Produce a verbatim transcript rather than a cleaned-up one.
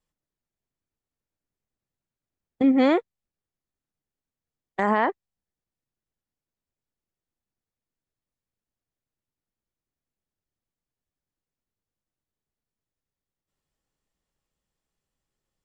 Ujú. Ajá.